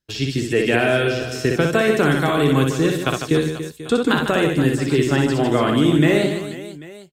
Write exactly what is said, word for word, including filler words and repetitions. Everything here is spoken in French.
qui se dégage. C'est peut-être encore les motifs parce que toute ma tête me dit que les Saints vont gagner, mais